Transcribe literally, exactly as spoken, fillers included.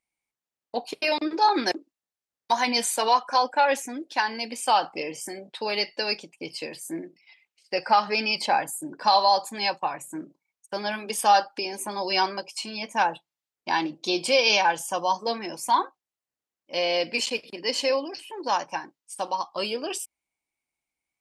Okey, onu da anlarım. Ama hani sabah kalkarsın, kendine bir saat verirsin, tuvalette vakit geçirirsin, işte kahveni içersin, kahvaltını yaparsın. Sanırım bir saat bir insana uyanmak için yeter. Yani gece eğer sabahlamıyorsan e, bir şekilde şey olursun zaten. Sabah ayılırsın.